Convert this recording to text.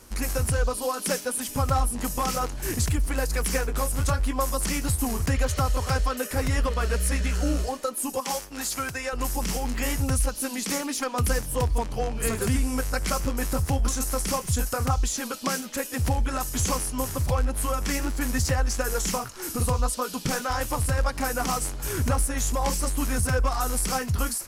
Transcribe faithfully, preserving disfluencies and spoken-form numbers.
Klingt dann selber so, als hätte er sich paar Nasen geballert. Ich kiff vielleicht ganz gerne Cosmo Junkie, Mann, was redest du? Digga, start doch einfach ne Karriere bei der C D U. Und dann zu behaupten, ich würde ja nur von Drogen reden, ist halt ziemlich dämlich, wenn man selbst so von Drogen redet. Verkriegen mit ner Klappe, metaphorisch ist das Top-Shit. Dann hab ich hier mit meinem Track den Vogel abgeschossen. Und ne Freundin zu erwähnen, finde ich ehrlich leider schwach. Besonders weil du Penner einfach selber keine hast. Lasse ich mal aus, dass du dir selber alles reindrückst.